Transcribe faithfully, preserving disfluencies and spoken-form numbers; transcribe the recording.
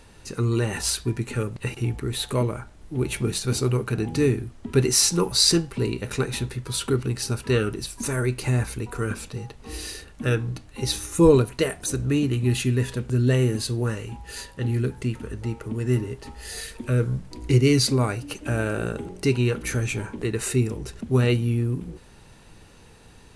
unless we become a Hebrew scholar, which most of us are not going to do. But it's not simply a collection of people scribbling stuff down. It's very carefully crafted, and it's full of depth and meaning as you lift up the layers away and you look deeper and deeper within it. Um, it is like uh, digging up treasure in a field, where you